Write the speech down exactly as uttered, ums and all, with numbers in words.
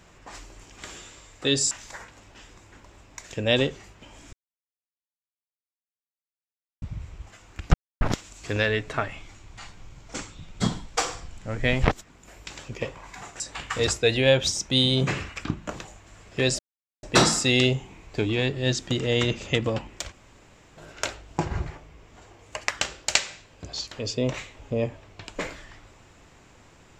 This connect it. Connect it tight. Okay. Okay. It's the U S B U S B C to U S B A cable. As you can see here.